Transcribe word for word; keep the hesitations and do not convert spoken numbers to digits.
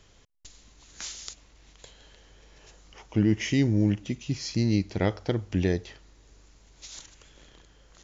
включи мультики синий трактор блядь